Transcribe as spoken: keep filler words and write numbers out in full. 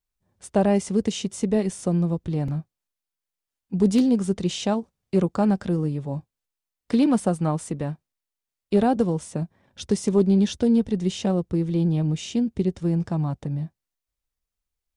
стараясь вытащить себя из сонного плена. Будильник затрещал, и рука накрыла его. Клим осознал себя и радовался, что сегодня ничто не предвещало появления мужчин перед военкоматами.